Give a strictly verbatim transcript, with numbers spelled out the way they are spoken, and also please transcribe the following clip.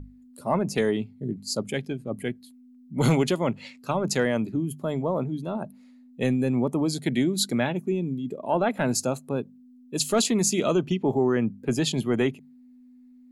commentary, or subjective, object, whichever one, commentary on who's playing well and who's not. And then what the Wizards could do schematically and all that kind of stuff. But it's frustrating to see other people who are in positions where they